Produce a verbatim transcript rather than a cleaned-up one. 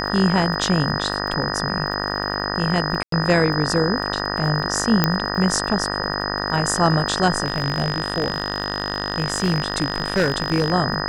He had changed towards me. He had become very reserved and seemed mistrustful. I saw much less of him than before. He seemed to prefer to be alone.